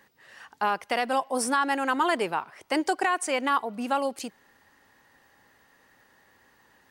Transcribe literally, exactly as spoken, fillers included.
které bylo oznámeno na Maledivách. Tentokrát se jedná o bývalou přítelkyni